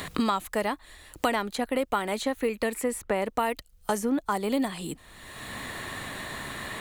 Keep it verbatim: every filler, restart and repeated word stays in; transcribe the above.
माफ करा, पण आमच्याकडे पाण्याच्या फिल्टरचे स्पेअर पार्ट अजून आलेले नाहीत.